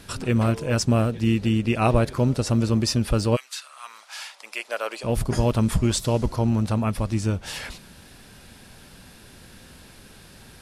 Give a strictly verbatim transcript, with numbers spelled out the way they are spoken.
Eben halt erstmal die, die, die Arbeit kommt, das haben wir so ein bisschen versäumt, haben den Gegner dadurch aufgebaut, haben ein frühes Tor bekommen und haben einfach diese